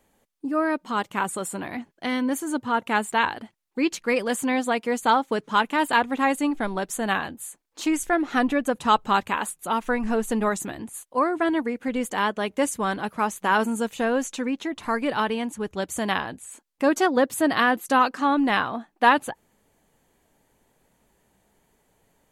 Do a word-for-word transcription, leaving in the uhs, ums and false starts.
You're a podcast listener, and this is a podcast ad. Reach great listeners like yourself with podcast advertising from Libsyn Ads. Choose from hundreds of top podcasts offering host endorsements, or run a reproduced ad like this one across thousands of shows to reach your target audience with Libsyn Ads. Go to libsyn ads dot com now. That's